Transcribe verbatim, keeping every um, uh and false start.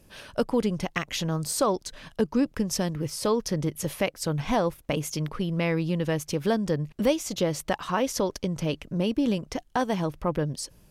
According to Action on Salt, a group concerned with salt and its effects on health based in Queen Mary University of London, they suggest that high salt intake may be linked to other health problems.